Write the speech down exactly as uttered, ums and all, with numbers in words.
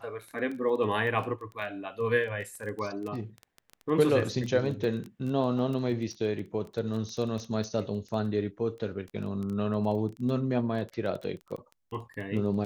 per fare brodo, ma era proprio quella, doveva essere quella. Sì. Non Quello so se sinceramente no, non ho mai visto Harry Potter, non sono mai stato un fan di Harry Potter perché non, non, ho mai avuto, non mi ha mai attirato, ecco. Ok. Non ho mai